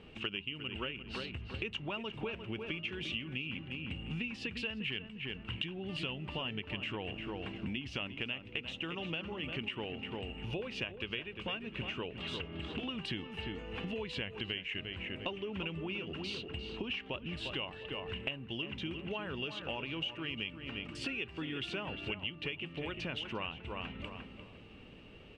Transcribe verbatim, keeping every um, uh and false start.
For the human race, it's well equipped with features you need. V six engine, dual zone climate control, Nissan Connect external memory control, voice activated climate controls, Bluetooth, voice activation, aluminum wheels, push button start, and Bluetooth wireless audio streaming. See it for yourself when you take it for a test drive.